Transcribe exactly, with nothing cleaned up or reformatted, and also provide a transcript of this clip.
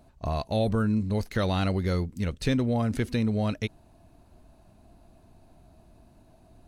Uh, Auburn, North Carolina, we go, you know, ten to one, fifteen to one, eight